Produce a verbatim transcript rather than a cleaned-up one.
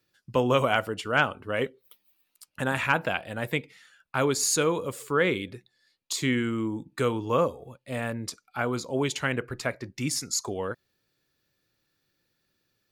below average round, right? And I had that. And I think I was so afraid to go low. And I was always trying to protect a decent score.